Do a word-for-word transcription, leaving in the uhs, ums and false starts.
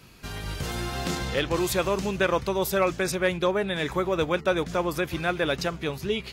El Borussia Dortmund derrotó dos cero al P S V Eindhoven en el juego de vuelta de octavos de final de la Champions League.